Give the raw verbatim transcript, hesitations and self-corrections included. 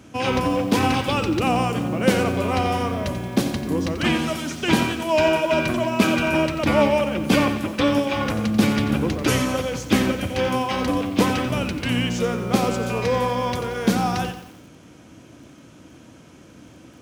Va a ballare in maniera parara, Rosalinda vestita di nuovo ha trovato l'amore, un zappatore. Rosalinda vestita di nuovo quando lì c'è la sua sorore.